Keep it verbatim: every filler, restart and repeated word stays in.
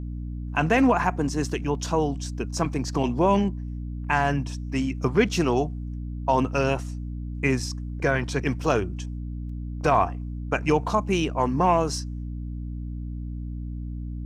And then what happens is that you're told that something's gone wrong and the original on Earth is going to implode, die. But your copy on Mars